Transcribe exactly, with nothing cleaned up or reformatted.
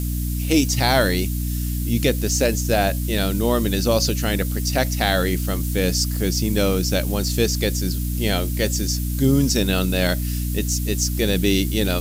hates Harry. You get the sense that, you know, Norman is also trying to protect Harry from Fisk because he knows that once Fisk gets his, you know, gets his goons in on there, it's it's going to be, you know,